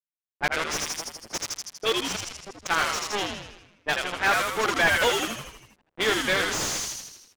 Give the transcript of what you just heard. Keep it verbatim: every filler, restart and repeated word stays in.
After those times that will have a quarterback open, here there's